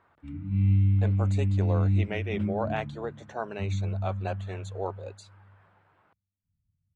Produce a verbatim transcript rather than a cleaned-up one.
In particular, he made a more accurate determination of Neptune's orbit.